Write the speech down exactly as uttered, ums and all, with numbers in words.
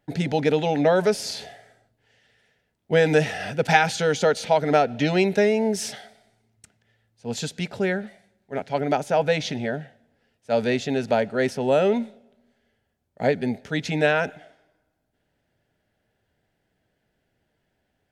People get a little nervous when the, the pastor starts talking about doing things. So let's just be clear. We're not talking about salvation here. Salvation is by grace alone, right? Been preaching that.